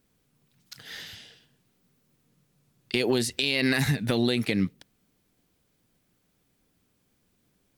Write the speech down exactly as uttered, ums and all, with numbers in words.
It was in the Lincoln